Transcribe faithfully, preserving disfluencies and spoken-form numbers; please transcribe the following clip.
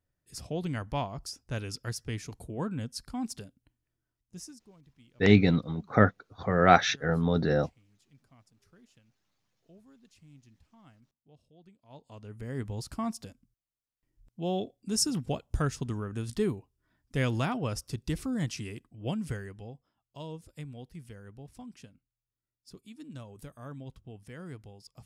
is holding our box, that is, our spatial coordinates, constant. This is going to be Vegan an Kirk Horash er model. In concentration over the change in time while holding all other variables constant. Well, this is what partial derivatives do. They allow us to differentiate one variable of a multivariable function. So even though there are multiple variables